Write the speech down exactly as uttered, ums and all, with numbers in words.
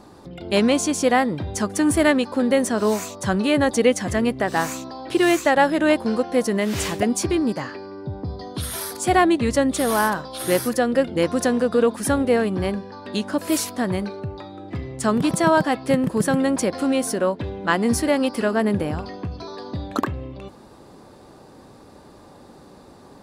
엠에이씨씨란 적층 세라믹 콘덴서로 전기에너지를 저장했다가 필요에 따라 회로에 공급해주는 작은 칩입니다. 세라믹 유전체와 외부 전극, 내부 전극으로 구성되어 있는 이 커패시터는 전기차와 같은 고성능 제품일수록 많은 수량이 들어가는데요.